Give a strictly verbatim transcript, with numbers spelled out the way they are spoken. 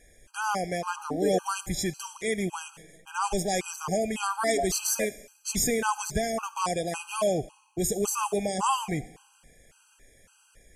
Nah, man, we don't like this shit anyway. And I was like, homie, right? But she said, she seen I was down about it. Like, yo, what's up, what's up with my homie?